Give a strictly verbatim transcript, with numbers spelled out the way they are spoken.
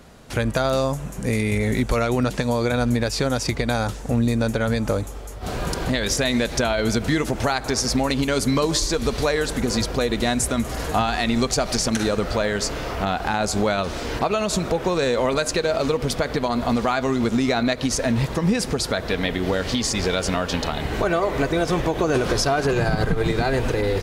Enfrentado y, y por algunos tengo gran admiración, así que nada, un lindo entrenamiento hoy. Yeah, he was saying that uh, it was a beautiful practice this morning. He knows most of the players because he's played against them, uh, and he looks up to some of the other players uh, as well. Háblanos un poco de, or let's get a, a little perspective on, on the rivalry with Liga M X, and from his perspective, maybe where he sees it as an Argentine. Bueno, platícanos un poco de lo que sabes de la rivalidad entre